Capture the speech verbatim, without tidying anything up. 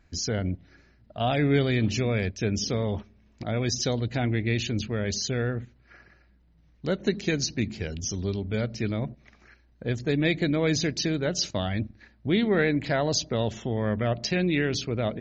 and I really enjoy it. And so I always tell the congregations where I serve, let the kids be kids a little bit, you know. If they make a noise or two, that's fine. We were in Kalispell for about ten years without